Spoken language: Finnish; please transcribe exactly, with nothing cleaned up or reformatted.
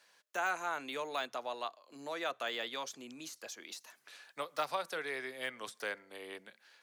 tähän jollain tavalla nojata, ja jos, niin mistä syistä? No tämä five thirty-eight:n ennuste, niin